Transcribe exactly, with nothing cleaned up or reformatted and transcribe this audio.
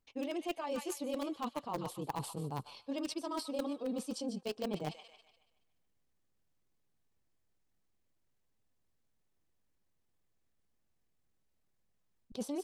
Hürrem'in tek gayesi Süleyman'ın tahta kalmasıydı aslında. Hürrem hiçbir zaman Süleyman'ın ölmesi için beklemedi. Kesinlikle